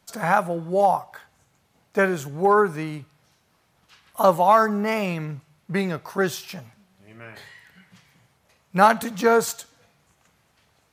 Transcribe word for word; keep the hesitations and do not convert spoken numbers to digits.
to have a walk that is worthy of our name being a Christian. Amen. Not to just